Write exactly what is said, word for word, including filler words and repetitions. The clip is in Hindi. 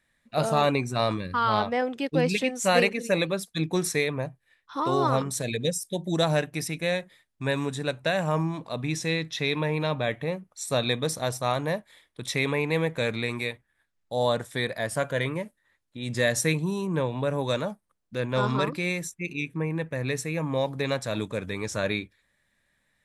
अ, आसान एग्जाम है, हाँ हाँ। मैं उनके तो लेकिन क्वेश्चंस सारे देख के रही हूँ। सिलेबस बिल्कुल सेम है। तो हम हाँ सिलेबस तो पूरा हर किसी के, मैं मुझे लगता है हम अभी से छः महीना बैठे, सिलेबस आसान है तो छः महीने में कर लेंगे। और फिर ऐसा करेंगे कि जैसे ही नवंबर होगा ना, तो हाँ हाँ। नवंबर के से एक महीने पहले से ही हम मॉक देना चालू कर देंगे सारी